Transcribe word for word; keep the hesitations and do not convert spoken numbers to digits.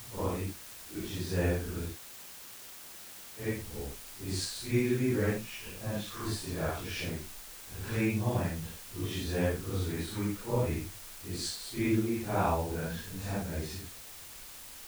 body, which is there for the people, is speedily wrenched and twisted out of shape. The clean mind, which is there because of its weak body, is speedily fouled and contaminated.